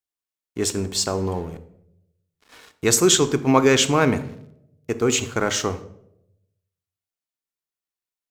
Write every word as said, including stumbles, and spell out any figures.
если написал новые. Я слышал, ты помогаешь маме. Это очень хорошо.